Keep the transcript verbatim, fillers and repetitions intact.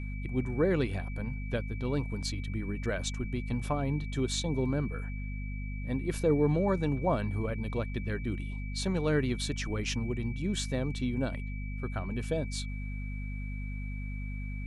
it would rarely happen that the delinquency to be redressed would be confined to a single member. And if there were more than one who had neglected their duty, similarity of situation would induce them to unite for common defense.